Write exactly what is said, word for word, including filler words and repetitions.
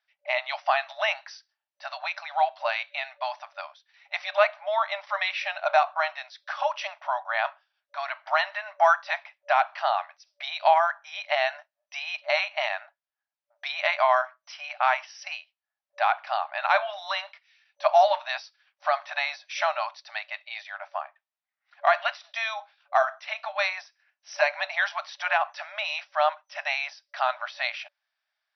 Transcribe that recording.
and you'll find links to the weekly roleplay in both of those. If you'd like more information about Brendan's coaching program, go to brendan bartik dot com. It's B R E N D A N B A R T I C dot com. And I will link to all of this from today's show notes to make it easier to find. All right, let's do our takeaways segment. Here's what stood out to me from today's conversation.